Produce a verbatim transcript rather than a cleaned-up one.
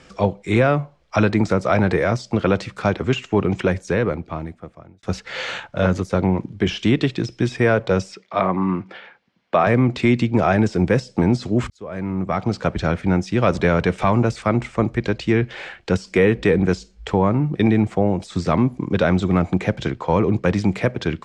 Auch er allerdings als einer der ersten relativ kalt erwischt wurde und vielleicht selber in Panik verfallen ist. Was äh, sozusagen bestätigt ist bisher, dass ähm, beim Tätigen eines Investments ruft so ein Wagniskapitalfinanzierer, also der, der Founders Fund von Peter Thiel, das Geld der Investoren in den Fonds zusammen mit einem sogenannten Capital Call. Und bei diesem Capital